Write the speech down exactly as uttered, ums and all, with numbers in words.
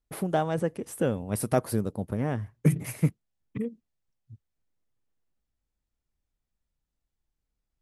Fundar mais a questão. Mas tu tá conseguindo acompanhar?